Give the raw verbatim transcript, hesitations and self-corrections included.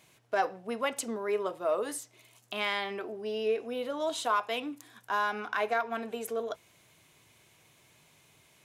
But we went to Marie Laveau's and we, we did a little shopping. Um, I got one of these little